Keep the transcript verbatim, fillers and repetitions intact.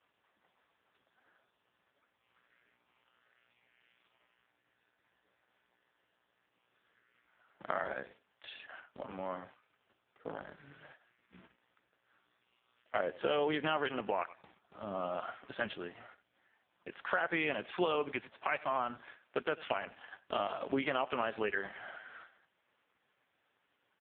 Alright, one more. Alright, so we've now written a block, uh, essentially. It's crappy and it's slow because it's Python, but that's fine. Uh, we can optimize later.